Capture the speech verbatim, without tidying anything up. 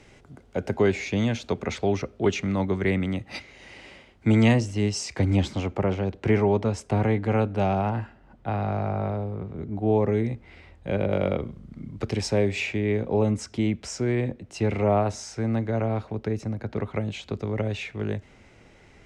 такое ощущение, что прошло уже очень много времени. Меня здесь, конечно же, поражает природа, старые города, горы, потрясающие лэндскейпсы, террасы на горах, вот эти, на которых раньше что-то выращивали.